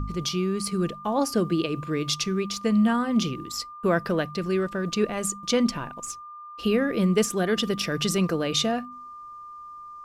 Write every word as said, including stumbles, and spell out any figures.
to the Jews who would also be a bridge to reach the non-Jews, who are collectively referred to as Gentiles. Here in this letter to the churches in Galatia,